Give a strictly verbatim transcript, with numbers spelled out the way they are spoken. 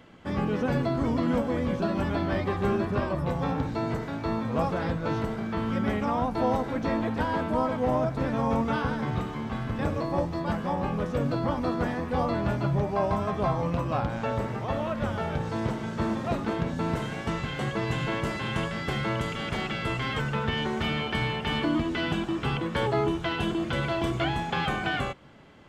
Just improve your wings and let me make it to the telephone. Los Angeles, give me Norfolk, Virginia, Tidewater, War, ten oh nine. Tell the folks back home this is the promised land calling and the poor boys on the line. One more time.